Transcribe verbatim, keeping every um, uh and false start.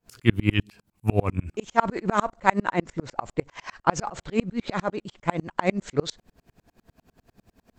gewählt worden? Ich habe überhaupt keinen Einfluss auf die. Also auf Drehbücher habe ich keinen Einfluss.